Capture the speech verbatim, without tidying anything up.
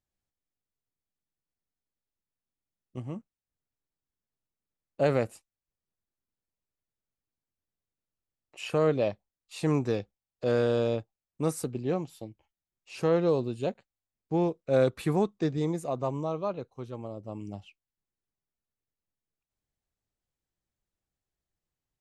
Hı hı. Evet. Şöyle. Şimdi eee, nasıl biliyor musun? Şöyle olacak. Bu eee, pivot dediğimiz adamlar var ya, kocaman adamlar.